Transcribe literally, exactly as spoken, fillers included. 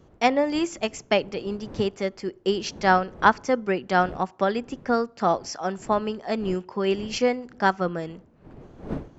Analysts expect the indicator to edge down after breakdown of political talks on forming a new coalition government.